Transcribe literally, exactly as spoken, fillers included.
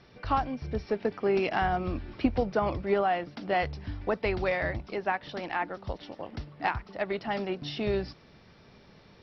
Cotton specifically, um, people don't realize that what they wear is actually an agricultural act. Every time they choose